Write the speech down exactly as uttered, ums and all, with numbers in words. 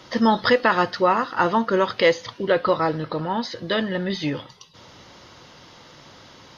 Traitement préparatoire avant que l'orchestre ou la chorale ne commence donne la mesure.